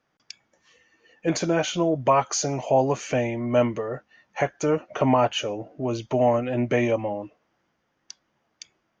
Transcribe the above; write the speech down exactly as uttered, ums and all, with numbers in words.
International Boxing Hall of Fame member Hector Camacho was born in Bayamon.